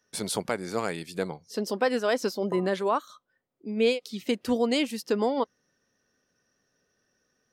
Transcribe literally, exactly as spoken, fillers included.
Ce ne sont pas des oreilles, évidemment. Ce ne sont pas des oreilles, ce sont des nageoires, mais qui fait tourner justement